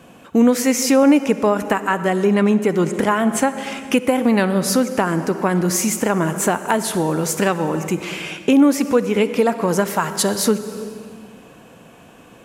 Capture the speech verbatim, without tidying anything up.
Un'ossessione che porta ad allenamenti ad oltranza che terminano soltanto quando si stramazza al suolo, stravolti, e non si può dire che la cosa faccia soltanto